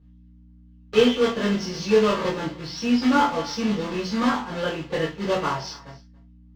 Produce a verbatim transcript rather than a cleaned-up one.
És la transició del romanticisme al simbolisme en la literatura basca.